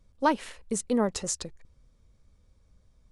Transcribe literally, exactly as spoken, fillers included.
Life is inartistic.